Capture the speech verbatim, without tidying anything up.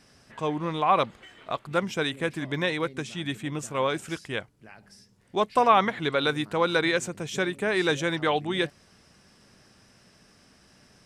المقاولون العرب أقدم شركات البناء والتشييد في مصر وإفريقيا. واطلع محلب الذي تولى رئاسة الشركة إلى جانب عضوية